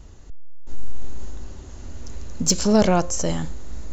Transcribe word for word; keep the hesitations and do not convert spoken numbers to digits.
дефлорация